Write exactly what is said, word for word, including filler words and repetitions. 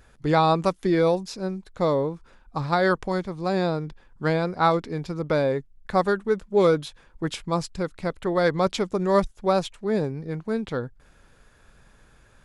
Beyond the fields and cove, a higher point of land ran out into the bay, covered with woods which must have kept away much of the northwest wind in winter.